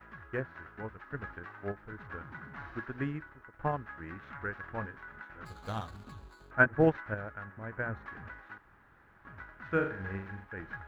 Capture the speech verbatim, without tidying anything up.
Yes, it was a primitive four-poster, with the leaves of the palm tree spread upon it instead of down, and horsehair and my bearskin. Certainly in face